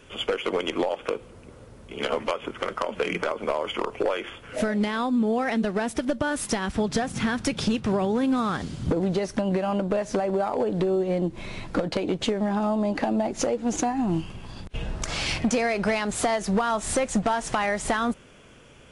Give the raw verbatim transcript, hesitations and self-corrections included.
especially when you've lost a you know, a bus that's going to cost eighty thousand dollars to replace. For now, Moore and the rest of the bus staff will just have to keep rolling on. But we're just going to get on the bus like we always do and go take the children home and come back safe and sound. Derek Graham says while six bus fires sound